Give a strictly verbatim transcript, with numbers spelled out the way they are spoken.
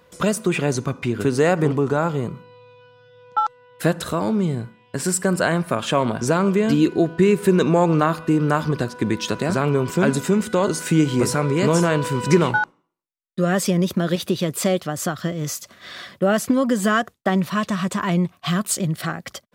Pressdurchreisepapiere für Serbien, Bulgarien. Vertrau mir. Es ist ganz einfach, schau mal. Sagen wir, die O P findet morgen nach dem Nachmittagsgebet statt, ja? Sagen wir um fünf. Also fünf dort ist vier hier. Was haben wir jetzt? neun Uhr einundfünfzig. Genau. Du hast ja nicht mal richtig erzählt, was Sache ist. Du hast nur gesagt, dein Vater hatte einen Herzinfarkt.